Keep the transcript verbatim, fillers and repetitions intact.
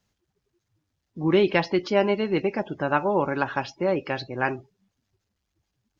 Gure ikastetxean ere debekatuta dago horrela janztea ikasgelan.